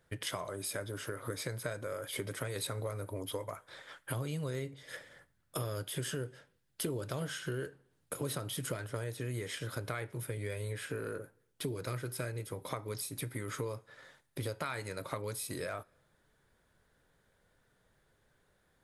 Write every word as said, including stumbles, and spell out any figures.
去找一下，就是和现在的学的专业相关的工作吧。然后因为，呃，就是就我当时我想去转专业，其实也是很大一部分原因是，就我当时在那种跨国企，就比如说比较大一点的跨国企业啊。